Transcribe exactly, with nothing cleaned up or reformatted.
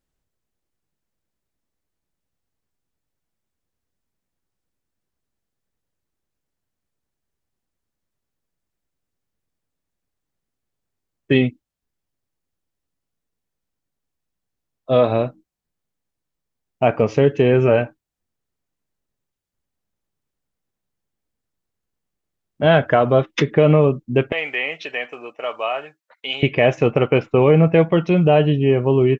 Sim. Aham. Ah, com certeza, é. É, acaba ficando dependente dentro do trabalho, enriquece outra pessoa e não tem oportunidade de evoluir